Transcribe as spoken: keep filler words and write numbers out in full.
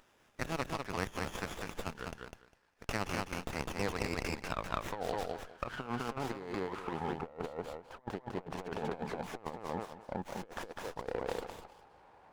It had a population of sixteen hundred. The county contained nearly eighteen thousand households, of whom seventy-eight were free guys, twenty-two were and six were